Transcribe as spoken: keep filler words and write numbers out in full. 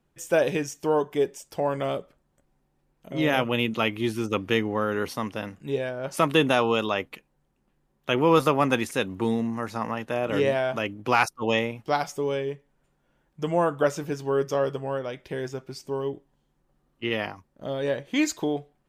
It's that his throat gets torn up. Um, yeah, when he like uses a big word or something. Yeah. Something that would like, like what was the one that he said? Boom or something like that? Or yeah. Like blast away. Blast away. The more aggressive his words are, the more it like tears up his throat. Yeah. Uh, yeah, he's cool.